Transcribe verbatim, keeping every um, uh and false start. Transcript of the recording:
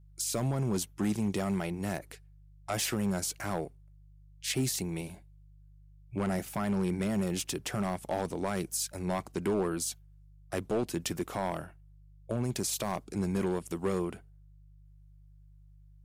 Someone was breathing down my neck, ushering us out, chasing me. When I finally managed to turn off all the lights and lock the doors, I bolted to the car, only to stop in the middle of the road.